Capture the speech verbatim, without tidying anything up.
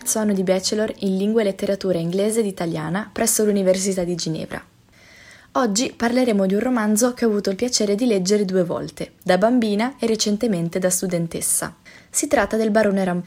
anno di bachelor in lingua e letteratura inglese ed italiana presso l'Università di Ginevra. Oggi parleremo di un romanzo che ho avuto il piacere di leggere due volte, da bambina e recentemente da studentessa. Si tratta del Barone Rampollo,